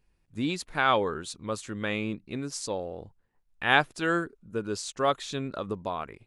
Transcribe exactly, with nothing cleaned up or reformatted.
These powers must remain in the soul after the destruction of the body.